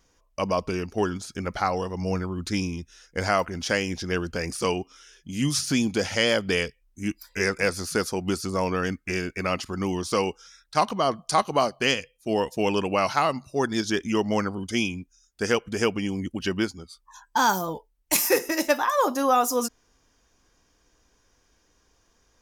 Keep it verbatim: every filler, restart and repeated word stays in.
about the importance and the power of a morning routine and how it can change and everything. So you seem to have that you, as, as a successful business owner and, and, and entrepreneur. So talk about talk about that for, for a little while. How important is it your morning routine to help to helping you with your business? Oh, if I don't do what I'm supposed to